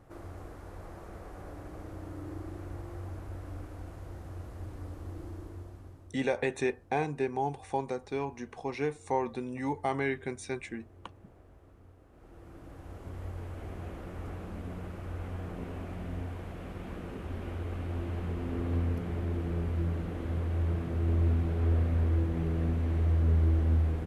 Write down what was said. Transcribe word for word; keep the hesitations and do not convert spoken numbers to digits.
Il a été un des membres fondateurs du projet For the New American Century.